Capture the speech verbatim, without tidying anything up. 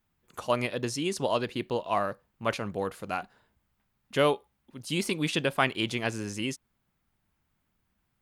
calling it a disease, while other people are much on board for that. Joe, do you think we should define aging as a disease?